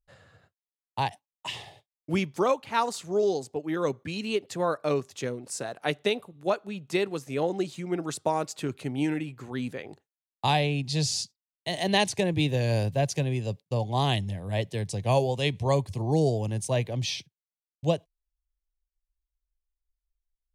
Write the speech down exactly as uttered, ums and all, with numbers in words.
I we broke house rules, but we are obedient to our oath, Jones said. I think what we did was the only human response to a community grieving. I just, and that's going to be the, that's going to be the, the line there, right there. It's like, oh, well, they broke the rule. And it's like, I'm sh- what